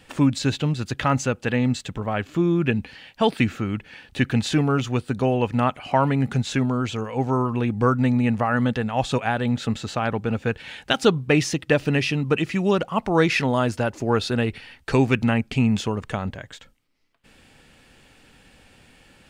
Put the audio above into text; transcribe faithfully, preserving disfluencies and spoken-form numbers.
food systems. It's a concept that aims to provide food and healthy food to consumers with the goal of not harming consumers or overly burdening the environment and also adding some societal benefit. That's a basic definition, but if you would, operationalize that for us in a COVID nineteen sort of context.